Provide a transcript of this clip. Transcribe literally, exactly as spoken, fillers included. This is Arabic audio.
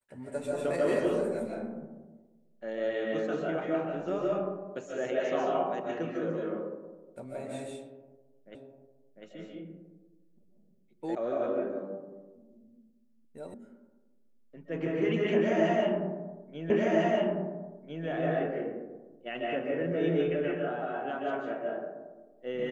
طب ما تشرح لي ايه الافلام؟ آه بص انا في واحده حافظها، بس هي صعبه فهديك اختيارات. طب ماشي. ماشي. قول. هقول لك اهو. يلا. انت جبت لي الكلام. مين اللي مين اللي عرف كده؟ يعني كان فيلم ايه فاكر لما لعب شقه؟